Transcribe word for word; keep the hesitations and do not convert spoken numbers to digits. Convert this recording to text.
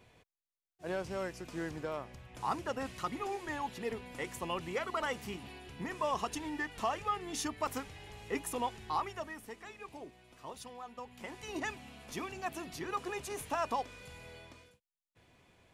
안녕하세요, 엑소 디오입니다.あんたで旅の運命を決めるエクソのリアルバラエティー。メンバーはちにんで台湾に出発。エクソの阿弥陀で世界旅行カオション&ケンティン編じゅうにがつじゅうろくにちスタート。